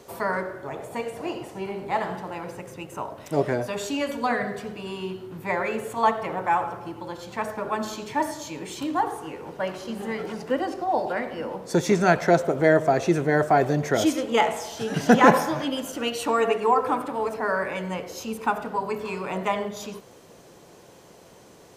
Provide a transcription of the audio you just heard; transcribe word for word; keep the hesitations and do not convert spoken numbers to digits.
for like six weeks. We didn't get them until they were six weeks old. Okay. So she has learned to be very selective about the people that she trusts, but once she trusts you, she loves you. Like, she's as good as gold, aren't you? So she's not trust but verify. She's a verify then trust. She's a, yes, she, she absolutely needs to make sure that you're comfortable with her and that she's comfortable with you, and then she's